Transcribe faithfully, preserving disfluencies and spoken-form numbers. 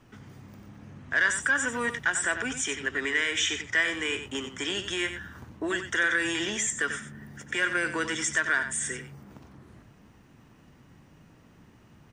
рассказывают о событиях, напоминающих тайные интриги ультрароялистов в первые годы реставрации.